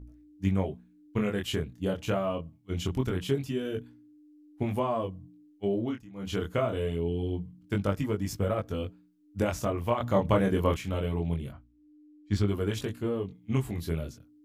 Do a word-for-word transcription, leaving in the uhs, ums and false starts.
din nou, până recent. Iar ce a început recent e cumva o ultimă încercare, o tentativă disperată de a salva campania de vaccinare în România. Și se dovedește că nu funcționează.